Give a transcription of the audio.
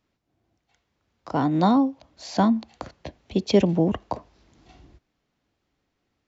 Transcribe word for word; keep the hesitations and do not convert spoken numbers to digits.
канал санкт петербург